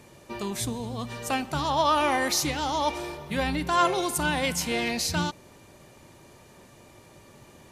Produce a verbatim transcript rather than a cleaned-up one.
都说咱道儿小，远离大路在前上。